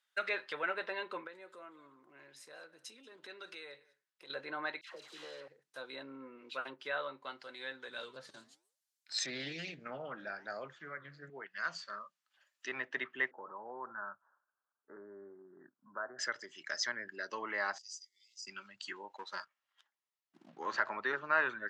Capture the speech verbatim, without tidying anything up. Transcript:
No, qué, qué bueno que tengan convenio con universidades de Chile. Entiendo que, que en Latinoamérica Chile está bien rankeado en cuanto a nivel de la educación. Sí, no, la, la Adolfo Ibáñez es buenaza. Tiene triple corona, eh, varias certificaciones, la doble A C C B, si no me equivoco. O sea, o sea, como te digo, es una de las universidades